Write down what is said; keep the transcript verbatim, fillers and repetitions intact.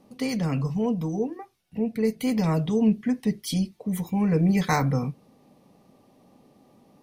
Doté d'un grand dôme, complété d'un dôme plus petit couvrant le mihrab.